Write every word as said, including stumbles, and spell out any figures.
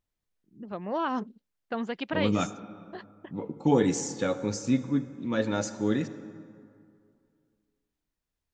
Vamos lá. Estamos aqui para Vamos lá. isso. Cores. Já consigo imaginar as cores.